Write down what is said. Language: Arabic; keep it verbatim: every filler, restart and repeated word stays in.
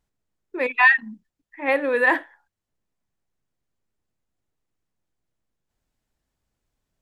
بجد. حلو ده.